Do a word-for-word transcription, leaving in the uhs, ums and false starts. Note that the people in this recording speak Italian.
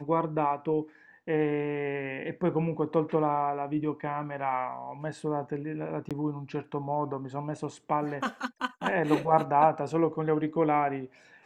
guardato e, e poi comunque ho tolto la, la videocamera, ho messo la, tele- la T V in un certo modo, mi sono messo a spalle e l'ho guardata solo con gli auricolari.